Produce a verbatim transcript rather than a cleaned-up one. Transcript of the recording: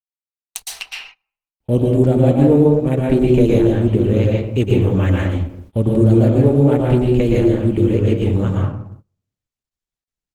Od bura maduong' mar piny Kenya yudore e boma mane? Od bura maduong' mar piny Kenya yudore e boma